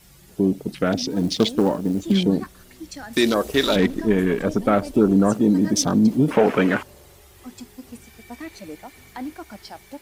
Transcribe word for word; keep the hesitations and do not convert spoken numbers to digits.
på, på tværs af en så stor organisation. Det er nok heller ikke, øh, altså der støder vi nok ind i de samme udfordringer.